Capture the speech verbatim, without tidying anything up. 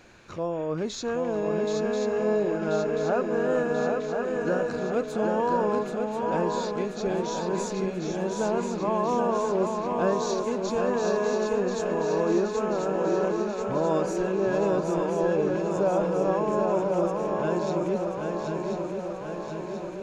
خواهش همه زخم تو عشق چشم سینه زنهاست، عشق چشمای من حاصل دعای زهراست.